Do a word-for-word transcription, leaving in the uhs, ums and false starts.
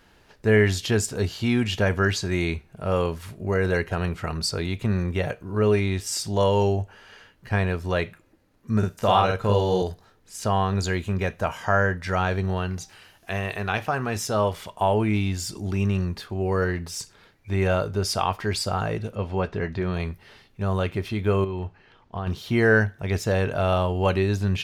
there's just a huge diversity of where they're coming from. So you can get really slow, kind of like methodical songs, or you can get the hard driving ones. And, and I find myself always leaning towards the uh, the softer side of what they're doing. You know, like if you go on here, like I said, uh, What Is and